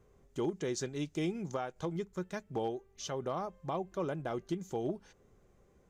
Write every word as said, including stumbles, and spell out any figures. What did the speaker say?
chủ trì xin ý kiến và thống nhất với các bộ, sau đó báo cáo lãnh đạo chính phủ